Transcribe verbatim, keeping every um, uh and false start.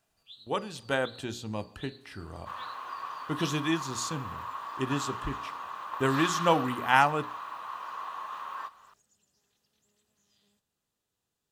What is baptism a picture of? Because it is a symbol. It is a picture. There is no reality.